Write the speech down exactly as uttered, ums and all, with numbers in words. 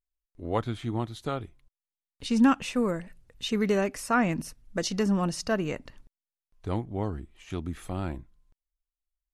What does she want to study? She's not sure. She really likes science, but she doesn't want to study it. Don't worry, she'll be fine.